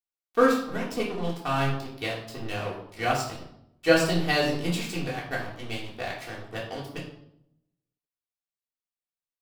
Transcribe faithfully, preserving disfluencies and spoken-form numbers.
First, we're going to take a little time to get to know Justin. Justin has an interesting background in manufacturing that ultimately